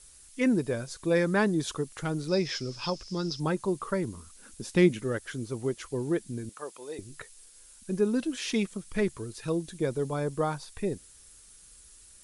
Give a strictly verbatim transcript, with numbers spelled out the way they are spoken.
In the desk lay a manuscript translation of Hauptmann's Michael Kramer, the stage directions of which were written in purple ink, and a little sheaf of papers held together by a brass pin.